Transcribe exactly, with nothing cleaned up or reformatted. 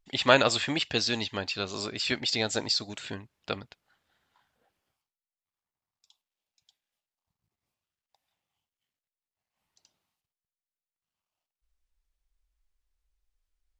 Ich meine, also für mich persönlich meint ihr das. Also ich würde mich die ganze Zeit nicht so gut fühlen damit.